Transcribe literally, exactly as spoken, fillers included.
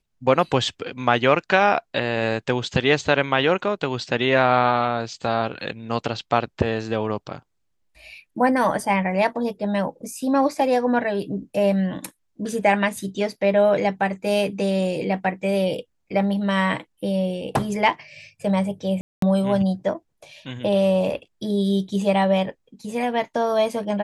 Bueno, pues p- Mallorca, eh, ¿te gustaría estar en Mallorca o te gustaría estar en otras partes de Europa? Bueno, o sea, en realidad pues de que me, sí me gustaría como revi- em, visitar más sitios, pero la parte de la parte de la misma eh, isla se me hace que es muy Ujú, bonito, ujú. eh, y quisiera ver, quisiera ver todo eso que en